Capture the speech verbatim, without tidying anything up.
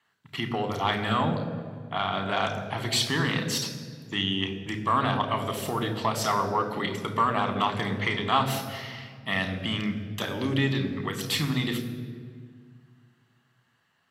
people that I know uh, that have experienced the, the burnout of the forty plus hour work week, the burnout of not getting paid enough and being diluted and with too many different